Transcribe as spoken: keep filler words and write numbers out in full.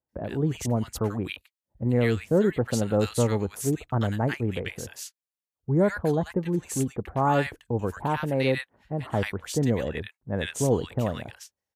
at, at least once per week, week, and nearly thirty percent of those struggle with sleep on a nightly basis. We are collectively sleep-deprived, over-caffeinated, and hyper-stimulated, and it's slowly killing us.